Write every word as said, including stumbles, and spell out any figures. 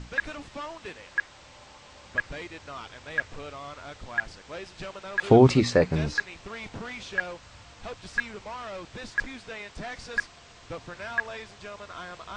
They could have phoned it in, but they did not, and they have put on a classic. Ladies and gentlemen, that'll do forty seconds. Destiny three pre-show. Hope to see you tomorrow, this Tuesday in Texas. But for now, ladies and gentlemen, I am